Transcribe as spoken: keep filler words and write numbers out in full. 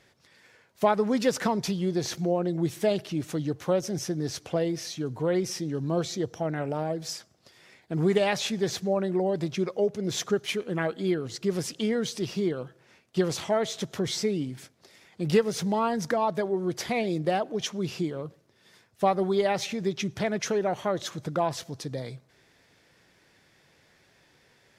Father, we just come to you this morning. We thank you for your presence in this place, your grace and your mercy upon our lives. And we'd ask you this morning, Lord, that you'd open the scripture in our ears. Give us ears to hear, give us hearts to perceive, and give us minds, God, that will retain that which we hear. Father, we ask you that you penetrate our hearts with the gospel today.